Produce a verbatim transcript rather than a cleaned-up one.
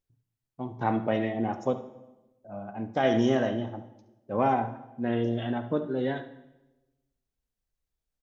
ต้องทำไปในอนาคตเอ่ออันใกล้นี้อะไรเงี้ยครับแต่ว่าในอนาคตระยะ